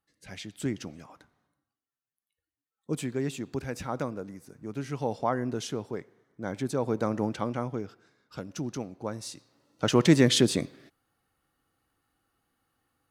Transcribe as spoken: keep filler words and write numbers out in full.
才是最重要的。我举个也许不太恰当的例子，有的时候华人的社会乃至教会当中常常会很注重关系。他说这件事情